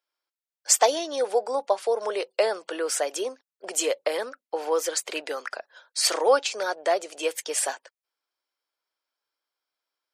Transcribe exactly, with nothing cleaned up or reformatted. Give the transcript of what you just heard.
Стояние в углу по формуле эн плюс один, где n – возраст ребенка. Срочно отдать в детский сад.